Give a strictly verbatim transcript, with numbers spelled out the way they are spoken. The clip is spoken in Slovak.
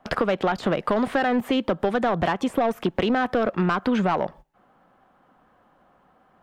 V tlačovej konferencii to povedal bratislavský primátor Matúš Valo.